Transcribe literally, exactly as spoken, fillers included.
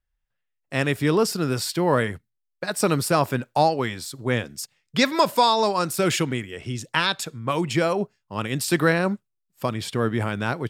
And if you listen to this story, bets on himself and always wins. Give him a follow on social media. He's at Mojo on Instagram. Funny story behind that, which